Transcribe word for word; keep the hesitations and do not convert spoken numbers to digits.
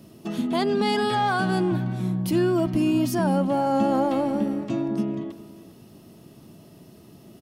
and made love into a piece of art.